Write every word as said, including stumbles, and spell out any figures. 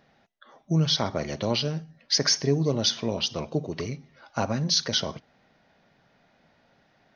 Una saba lletosa s'extreu de les flors del cocoter abans que s'obrin.